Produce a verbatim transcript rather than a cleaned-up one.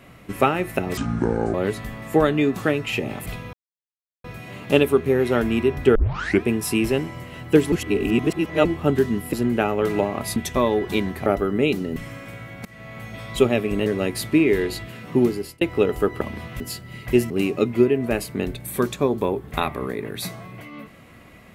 five thousand dollars for a new crankshaft. And if repairs are needed during shipping season, there's a one hundred thousand dollar loss in tow in proper maintenance. So having an engineer like Spears, who is a stickler for performance, is a good investment for towboat operators.